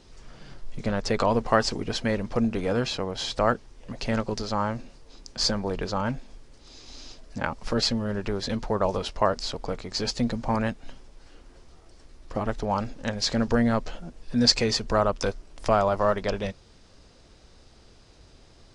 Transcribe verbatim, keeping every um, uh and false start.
You're going to take all the parts that we just made and put them together. So we'll start mechanical design, assembly design. Now, first thing we're going to do is import all those parts. So click existing component, product one, and it's going to bring up, in this case it brought up the file. I've already got it in.